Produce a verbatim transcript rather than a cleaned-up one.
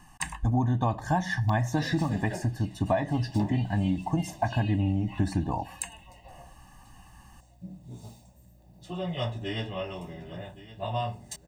Er wurde dort rasch Meisterschüler und wechselte zu weiteren Studien an die Kunstakademie Düsseldorf. 소장님한테 내 얘기 좀 하려고 그러길래 나만